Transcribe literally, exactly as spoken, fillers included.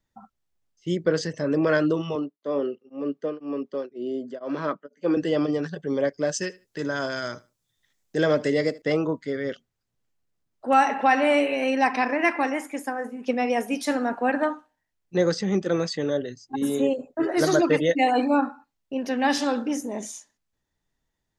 Sí, pero se están demorando un montón, un montón, un montón. Y ya vamos a, prácticamente ya mañana es la primera clase de la, de la materia que tengo que ver. ¿Cuál, cuál es la carrera? ¿Cuál es que estabas, que me habías dicho? No me acuerdo. Negocios internacionales. Y Sí, la eso es lo que he materia, estudiado yo, International Business.